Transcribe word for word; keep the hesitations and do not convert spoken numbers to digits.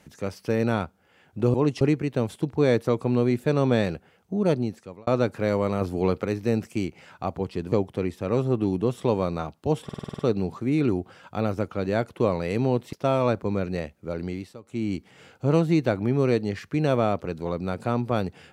scéna. Do voličory pritom vstupuje aj celkom nový fenomén. Úradnícka vláda kreovaná z vôle prezidentky a počet vojov, ktorí sa rozhodujú doslova na poslednú chvíľu a na základe aktuálnej emócie stále pomerne veľmi vysoký. Hrozí tak mimoriadne špinavá predvolebná kampaň,